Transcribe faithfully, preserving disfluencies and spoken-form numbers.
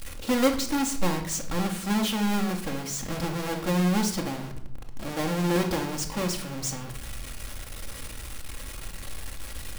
He looked these facts unflinchingly in the face until he had grown used to them, and then he laid down his course for himself.